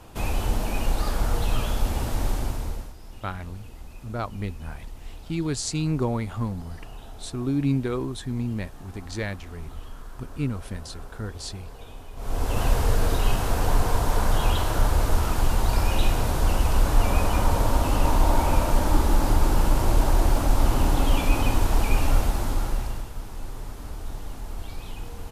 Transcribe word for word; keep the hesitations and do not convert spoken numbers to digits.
Finally, about midnight, he was seen going homeward, saluting those whom he met with exaggerated but inoffensive courtesy.